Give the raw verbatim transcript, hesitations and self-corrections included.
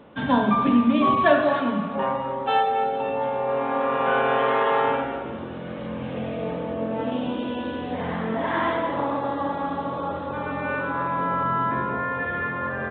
del primer segon.